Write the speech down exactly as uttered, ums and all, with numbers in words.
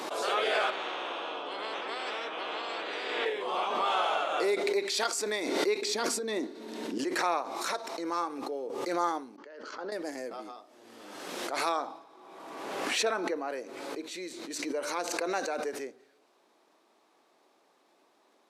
एक एक शख्स ने एक शख्स ने लिखा खत इमाम को, इमाम कैद खाने में है अभी। कहा शर्म के मारे एक चीज़ जिसकी दरख्वास्त करना चाहते थे,